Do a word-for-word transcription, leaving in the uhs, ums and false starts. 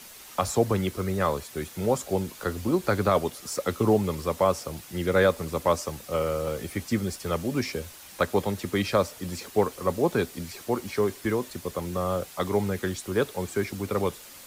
особо не поменялось. То есть мозг, он как был тогда вот с огромным запасом, невероятным запасом э, эффективности на будущее, так вот он типа и сейчас и до сих пор работает, и до сих пор еще вперед, типа там на огромное количество лет он все еще будет работать.